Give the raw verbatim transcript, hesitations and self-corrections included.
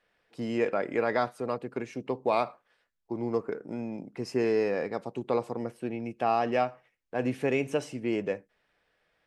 chi ra il ragazzo nato e cresciuto qua con uno che mhmm, che si è che ha fatto tutta la formazione in Italia, la differenza si vede.